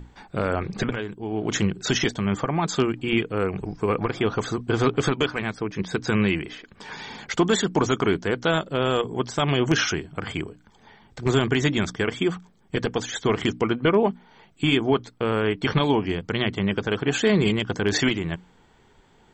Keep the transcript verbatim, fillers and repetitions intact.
собирали очень существенную информацию, и в архивах эф эс бэ хранятся очень ценные вещи. Что до сих пор закрыто, это вот самые высшие архивы, так называемый президентский архив, это по существу архив Политбюро, и вот технология принятия некоторых решений, некоторые сведения,